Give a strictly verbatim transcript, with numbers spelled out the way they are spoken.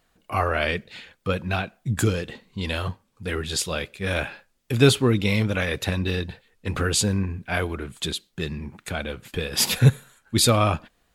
all right, but not good, you know? They were just like, uh, if this were a game that I attended in person, I would have just been kind of pissed. We saw